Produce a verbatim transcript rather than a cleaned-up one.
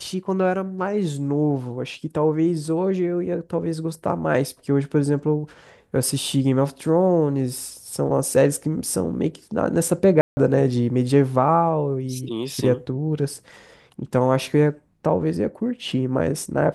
assisti quando eu era mais novo. Acho que talvez hoje eu ia talvez gostar mais, porque hoje, por exemplo, eu assisti Game of Thrones, são as séries que são meio que na- nessa pegada, né, de medieval e Sim, sim. criaturas. Então acho que eu ia, talvez eu ia curtir, mas na